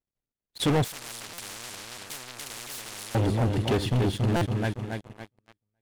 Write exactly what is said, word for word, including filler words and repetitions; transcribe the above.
Selon son application de son